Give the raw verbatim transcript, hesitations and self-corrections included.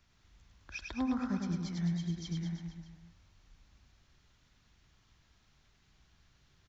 Что вы хотите, родители?